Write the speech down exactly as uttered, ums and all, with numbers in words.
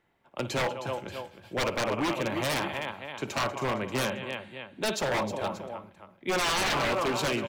Until, until, until, what, about a week and a half to talk to him again. That's a long time. You know, I don't know if there's any